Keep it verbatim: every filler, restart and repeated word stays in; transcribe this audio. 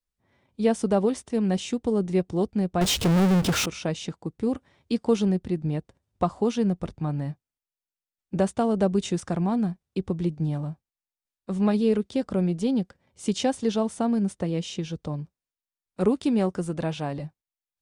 Я с удовольствием нащупала две плотные пачки новеньких шуршащих купюр и кожаный предмет, похожий на портмоне. Достала добычу из кармана и побледнела. В моей руке, кроме денег, сейчас лежал самый настоящий жетон. Руки мелко задрожали.